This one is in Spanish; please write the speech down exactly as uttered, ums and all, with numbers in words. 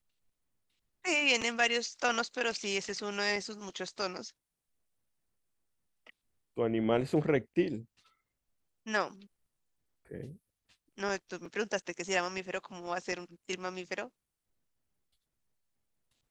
Sí, vienen varios tonos, pero sí, ese es uno de esos muchos tonos. Tu animal es un reptil. No, Ok. no, tú me preguntaste que si era mamífero, ¿cómo va a ser un reptil mamífero?